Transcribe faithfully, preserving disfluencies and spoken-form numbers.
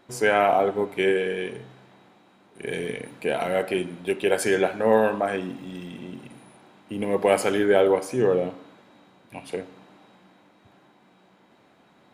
sea algo que, eh, que haga que yo quiera seguir las normas y, y, y no me pueda salir de algo así, ¿verdad? No sé.